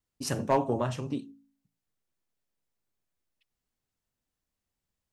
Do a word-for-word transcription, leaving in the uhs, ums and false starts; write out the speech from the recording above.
理想的包裹吗，兄弟？